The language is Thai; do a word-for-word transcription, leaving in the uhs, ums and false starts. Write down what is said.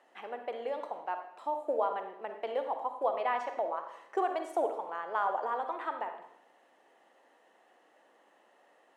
ให้มันเป็นเรื่องของแบบพ่อครัวมันมันเป็นเรื่องของพ่อครัวไม่ได้ใช่ป่าววะคือมันเป็นสูตรของร้านเราอะร้านเราต้องทำแบบ